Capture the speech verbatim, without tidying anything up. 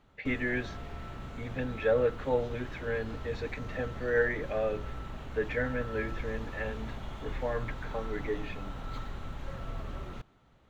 Peter's Evangelical Lutheran is a contemporary of the German Lutheran and Reformed congregation.